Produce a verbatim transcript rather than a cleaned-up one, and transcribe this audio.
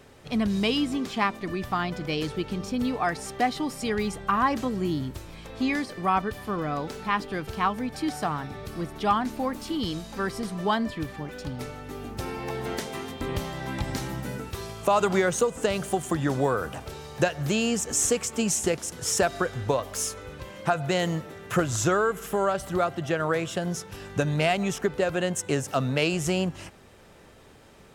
An amazing chapter we find today as we continue our special series, I Believe. Here's Robert Furrow, pastor of Calvary Tucson, with John fourteen, verses one through fourteen. Father, we are so thankful for your word, that these sixty-six separate books have been preserved for us throughout the generations. The manuscript evidence is amazing.